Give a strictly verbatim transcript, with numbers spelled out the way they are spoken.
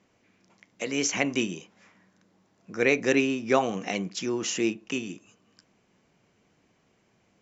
Ellice Handy Gregory Yong and Chew Swee Kee